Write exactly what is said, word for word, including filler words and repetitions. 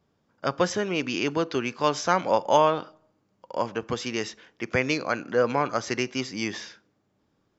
A person may be able to recall some or all of the procedures depending on the amount of sedatives used